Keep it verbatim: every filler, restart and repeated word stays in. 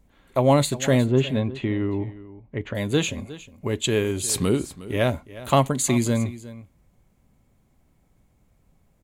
I want us to transition into a transition, which is smooth. Yeah. Conference season.